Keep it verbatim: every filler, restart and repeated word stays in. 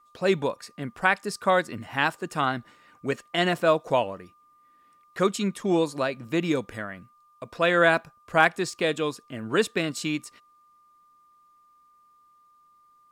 playbooks, and practice cards in half the time with N F L quality. Coaching tools like video pairing, a player app, practice schedules, and wristband sheets